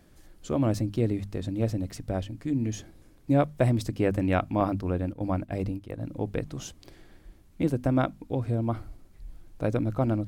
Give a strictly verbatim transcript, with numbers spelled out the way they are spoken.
suomalaisen kieliyhteisön jäseneksi pääsyn kynnys ja vähemmistökielten ja maahantulijoiden oman äidinkielen opetus. Miltä tämä ohjelma tai tämä kannanotto